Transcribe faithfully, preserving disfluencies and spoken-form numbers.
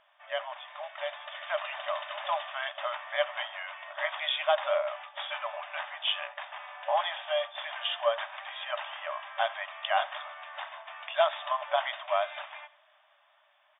Garantie complète du fabricant. Tout en fait un merveilleux réfrigérateur, selon le budget. En effet, c'est le choix de plusieurs clients, avec quatre classements par étoile.